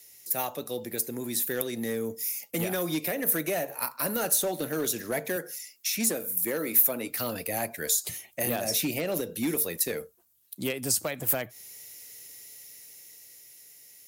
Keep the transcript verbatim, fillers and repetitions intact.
topical because the movie's fairly new. And, yeah. you know, you kind of forget, I, I'm not sold on her as a director. She's a very funny comic actress. And yes. uh, she handled it beautifully, too. Yeah, despite the fact